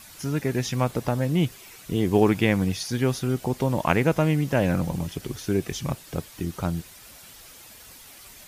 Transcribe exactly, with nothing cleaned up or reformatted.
続けてしまったために、ボールゲームに出場することのありがたみみたいなのが、まあちょっと薄れてしまったっていう感